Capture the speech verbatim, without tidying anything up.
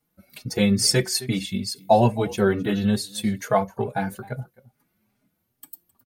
contains six species, all of which are indigenous to tropical Africa.